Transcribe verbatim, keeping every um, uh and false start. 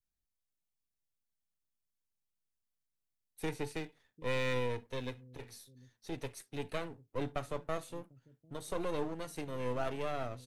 Sí, sí, sí. Eh, te, le- te ex- sí, te explican el paso a paso, no solo de una, sino de varias